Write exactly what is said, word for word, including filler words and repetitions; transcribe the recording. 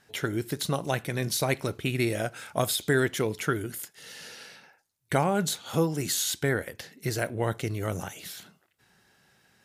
truth. It's not like an encyclopedia of spiritual truth. God's Holy Spirit is at work in your life.